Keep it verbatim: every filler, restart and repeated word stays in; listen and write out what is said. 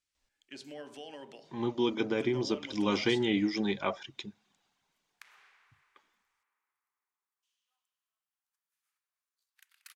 Мы благодарим за предложение Южной Африки.